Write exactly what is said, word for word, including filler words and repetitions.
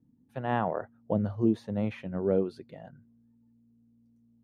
an hour when the hallucination arose again.